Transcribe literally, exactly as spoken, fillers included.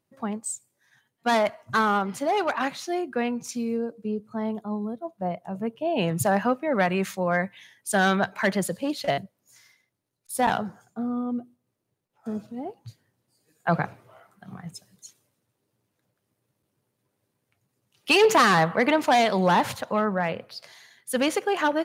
points. But um, today we're actually going to be playing a little bit of a game. So I hope you're ready for some participation. So, um, perfect. Okay, on my sides. Game time. We're going to play left or right. So basically how this